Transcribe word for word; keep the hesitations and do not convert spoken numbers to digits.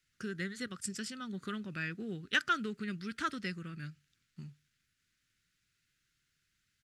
그 냄새 막 진짜 심한 거 그런 거 말고 약간 너 그냥 물 타도 돼 그러면. 어.